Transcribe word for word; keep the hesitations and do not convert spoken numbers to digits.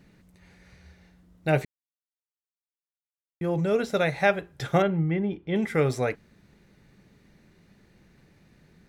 Now, if you'll notice that I haven't done many intros like